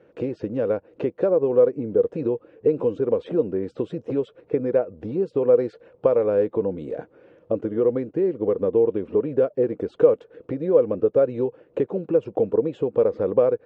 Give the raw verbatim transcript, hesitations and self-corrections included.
que señala que cada dólar invertido en conservación de estos sitios genera diez dólares para la economía. Anteriormente, el gobernador de Florida, Eric Scott, pidió al mandatario que cumpla su compromiso para salvar